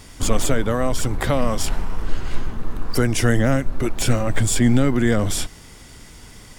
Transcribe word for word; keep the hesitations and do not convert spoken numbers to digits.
As I say, there are some cars venturing out, but uh, I can see nobody else.